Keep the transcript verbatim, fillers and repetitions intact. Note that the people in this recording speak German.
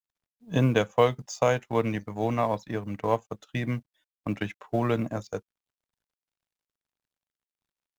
In der Folgezeit wurden die Bewohner aus ihrem Dorf vertrieben und durch Polen ersetzt.